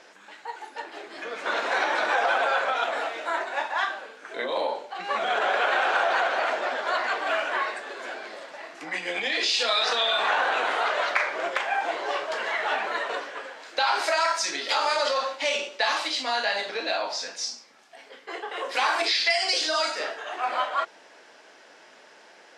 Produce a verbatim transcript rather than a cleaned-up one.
Oh. Mir nicht, also. Dann fragt sie mich auf einmal so, hey, darf ich mal deine Brille aufsetzen? Frag mich ständig Leute.